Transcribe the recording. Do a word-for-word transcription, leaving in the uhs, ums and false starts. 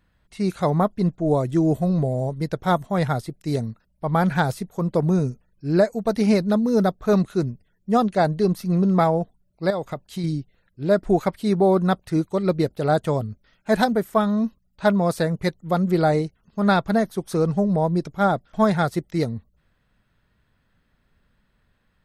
ที่เข้ามาปิ่นปัวอยู่โรงหมอมิตรภาพหนึ่งร้อยห้าสิบเตียงประมาณห้าสิบคนต่อมือและอุบัติเหตุน้ำมือนับเพิ่มขึ้นย้อนการดื่มสิ่งมึนเมาแล้วขับขี่และผู้ขับขี่บ่นับถือกฎระเบียบจราจรให้ท่านไปฟังท่านหมอแสงเพชรวันวิไลหัวหน้าแผนกฉุกเฉินโรงหมอมิตรภาพหนึ่งร้อยห้าสิบเตียง